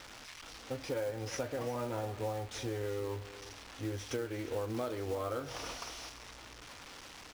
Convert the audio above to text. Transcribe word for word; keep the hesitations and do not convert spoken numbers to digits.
Okay, in the second one I'm going to use dirty or muddy water.